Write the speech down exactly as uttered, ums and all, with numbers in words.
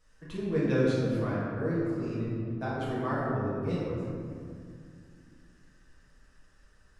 Her two windows in the front, very clean, and that was remarkable to begin with.